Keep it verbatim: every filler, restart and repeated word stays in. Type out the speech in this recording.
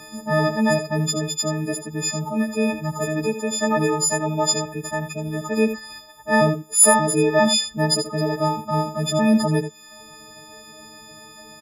száz éves nemzetközi a, a, a joint, amit